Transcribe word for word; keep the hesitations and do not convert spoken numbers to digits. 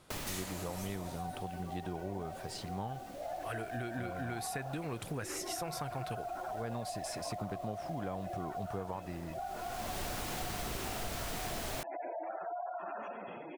Il est désormais aux alentours du millier d'euros euh, facilement. Oh, le, le, le, euh, le sept deux, on le trouve à six cent cinquante euros. Ouais, non, c'est, c'est, c'est complètement fou. Là, on peut, on peut avoir des...